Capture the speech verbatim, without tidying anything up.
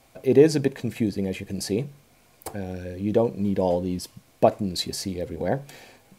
It is a bit confusing, as you can see. Uh, you don't need all these buttons you see everywhere.